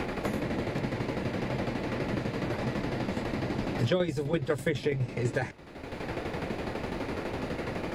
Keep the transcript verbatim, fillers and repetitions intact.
The joys of winter fishing is the